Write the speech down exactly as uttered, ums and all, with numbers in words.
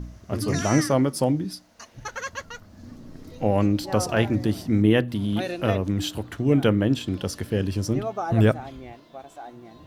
Also langsame Zombies. Und dass eigentlich mehr die ähm, Strukturen der Menschen das Gefährliche sind. Ja.